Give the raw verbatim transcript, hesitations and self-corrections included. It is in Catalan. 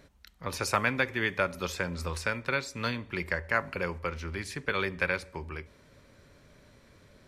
El cessament d'activitats docents dels centres no implica cap greu perjudici per a l'interès públic.